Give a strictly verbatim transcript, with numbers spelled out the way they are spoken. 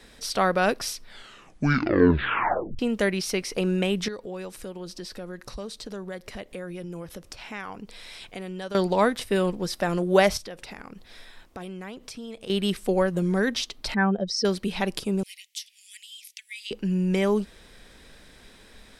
Starbucks. nineteen thirty-six, a major oil field was discovered close to the Red Cut area north of town, and another large field was found west of town. By nineteen eighty-four, the merged town of Silsbee had accumulated twenty-three million